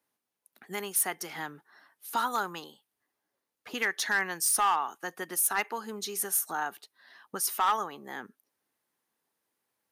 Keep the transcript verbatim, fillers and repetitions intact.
Then he said to him, "Follow me." Peter turned and saw that the disciple whom Jesus loved was following them.